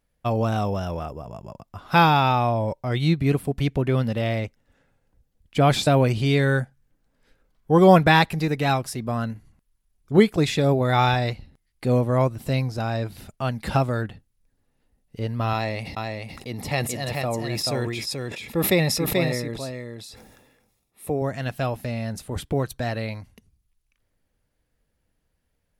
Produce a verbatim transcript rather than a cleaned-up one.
Oh, well, well, well, well, well, well. How are you beautiful people doing today? Josh Selway here. We're going back into the Galaxy Bun, the weekly show where I go over all the things I've uncovered in my, my intense, intense N F L, N F L research, research for fantasy, for players, fantasy players, for N F L fans, for sports betting.